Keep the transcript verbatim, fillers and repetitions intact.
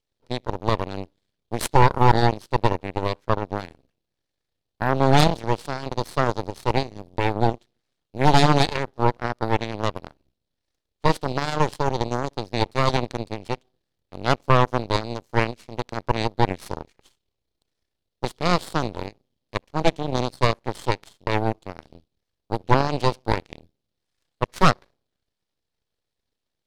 people of Lebanon, restore order and stability to that troubled land. Our Marines were assigned to the south of the city of Beirut, near the only airport operating in Lebanon. Just a mile or so to the north is the Italian contingent, and not far from them the French and a company of British soldiers. This past Sunday, at twenty-two minutes after six Beirut time, with dawn just breaking, a truck